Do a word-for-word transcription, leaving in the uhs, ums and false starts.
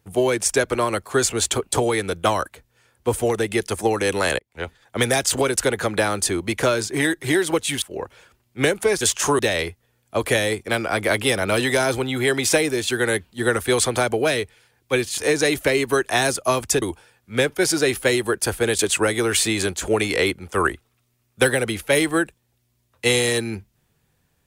avoid stepping on a Christmas to- toy in the dark before they get to Florida Atlantic. Yeah. I mean, that's what it's going to come down to, because here, here's what you for. Memphis is true day, okay? And I, again, I know you guys, when you hear me say this, you're going to you're gonna feel some type of way, but it's as a favorite as of today. Memphis is a favorite to finish its regular season twenty-eight and three. They're going to be favored in